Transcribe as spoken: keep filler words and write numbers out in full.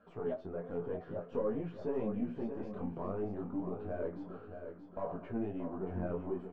rates and that kind of thing. Yep. So are you saying you think this combine your Google Tags opportunity we're going to have with